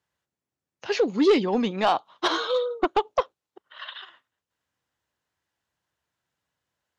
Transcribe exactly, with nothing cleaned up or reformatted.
他是无业游民啊。